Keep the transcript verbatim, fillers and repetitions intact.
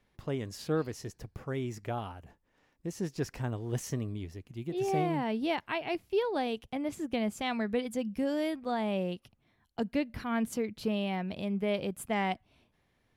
play in service is to praise God. This is just kind of listening music. Do you get the yeah, same? Yeah, yeah. I, I feel like, and this is going to sound weird, but it's a good, like, a good concert jam in that it's that